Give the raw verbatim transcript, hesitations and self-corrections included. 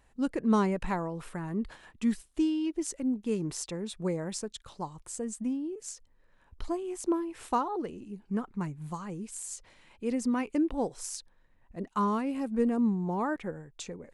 Look at my apparel, friend. Do thieves and gamesters wear such cloths as these? Play is my folly, not my vice. It is my impulse, and I have been a martyr to it.